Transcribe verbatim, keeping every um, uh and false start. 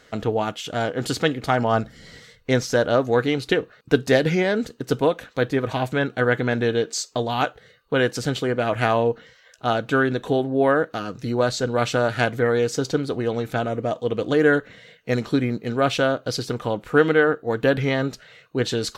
to watch uh, and to spend your time on instead of War Games two. The Dead Hand, it's a book by David Hoffman. I recommended it a lot, but it's essentially about how uh, during the Cold War, uh, the U S and Russia had various systems that we only found out about a little bit later, and including in Russia, a system called Perimeter or Dead Hand, which is